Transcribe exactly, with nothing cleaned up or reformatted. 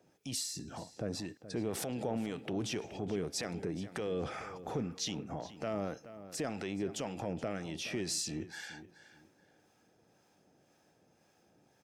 一时哈，但是这个风光没有多久，会不会有这样的一个困境哈？那这样的一个状况，当然也确实。